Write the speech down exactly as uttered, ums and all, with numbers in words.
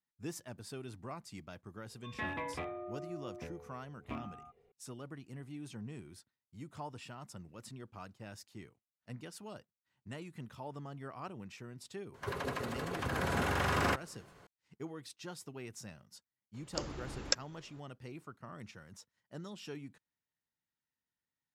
This episode is brought to you by Progressive Insurance. Whether you love true crime or comedy, celebrity interviews or news, you call the shots on what's in your podcast queue. And guess what? Now you can call them on your auto insurance too. Progressive. It works just the way it sounds. You tell Progressive how much you want to pay for car insurance, and they'll show you.